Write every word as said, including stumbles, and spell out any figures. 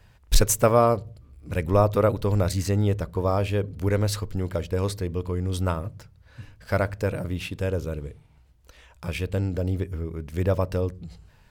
Představa regulátora u toho nařízení je taková, že budeme schopni u každého stablecoinu znát charakter a výši té rezervy. A že ten daný vydavatel